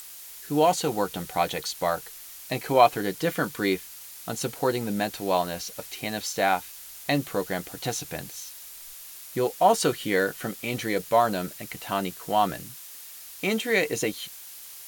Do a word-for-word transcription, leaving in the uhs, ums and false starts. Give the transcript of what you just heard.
who also worked on Project Spark and co-authored a different brief on supporting the mental wellness of TANF staff and program participants. You'll also hear from Andrea Barnum and Katani Kwaman. Andrea is a